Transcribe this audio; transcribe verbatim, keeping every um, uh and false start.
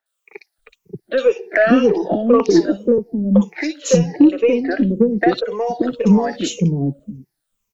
Dus we praten om fietsen in de winter beter mogelijk te maken.